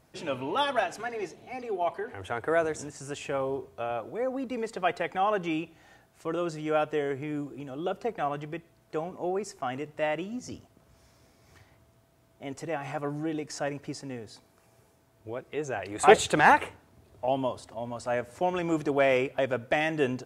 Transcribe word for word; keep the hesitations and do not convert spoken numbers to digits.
Of Lab Rats. My name is Andy Walker. I'm Sean Carruthers. And this is a show uh, where we demystify technology for those of you out there who you know love technology but don't always find it that easy. And today I have a really exciting piece of news. What is that? You switched I, to Mac? Almost, almost. I have formally moved away. I have abandoned